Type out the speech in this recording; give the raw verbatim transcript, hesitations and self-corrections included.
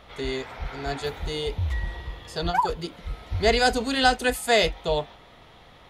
te. Mannaggia te. Sono ancora di... Mi è arrivato pure l'altro effetto.